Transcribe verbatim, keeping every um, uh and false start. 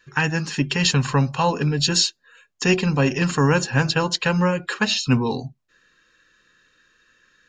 Identification from P A L images taken by infrared handheld camera questionable.